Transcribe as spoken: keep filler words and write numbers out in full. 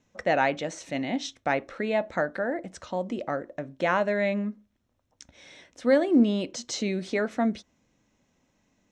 that I just finished by Priya Parker. It's called The Art of Gathering. It's really neat to hear from people